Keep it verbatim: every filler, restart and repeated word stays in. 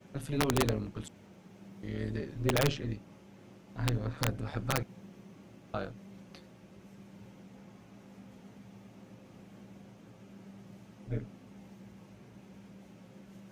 ألف ليلة وليلة لأم كلثوم. دي, دي العشق دي. أيوة كنت بحبها. أيوة.